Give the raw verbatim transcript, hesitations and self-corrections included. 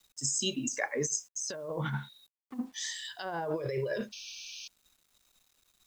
to see these guys. So uh, where they live.